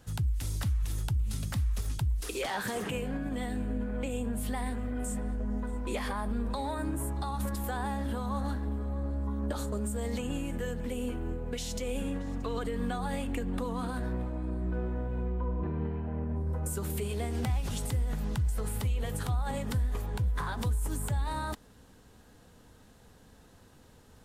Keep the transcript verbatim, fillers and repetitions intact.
Jahre gingen ins Land, wir haben uns oft verloren, doch unsere Liebe blieb bestehen, wurde neu geboren. So viele Nächte, so viele Träume, haben uns zusammen